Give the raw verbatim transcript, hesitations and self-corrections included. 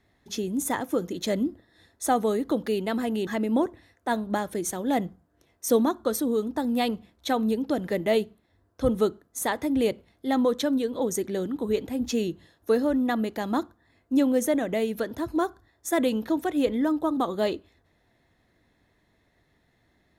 chín xã phường thị trấn, so với cùng kỳ năm hai nghìn không trăm hai mươi mốt tăng ba phẩy sáu lần. Số mắc có xu hướng tăng nhanh trong những tuần gần đây. Thôn Vực, xã Thanh Liệt là một trong những ổ dịch lớn của huyện Thanh Trì với hơn năm mươi ca mắc. Nhiều người dân ở đây vẫn thắc mắc gia đình không phát hiện loang quang bọ gậy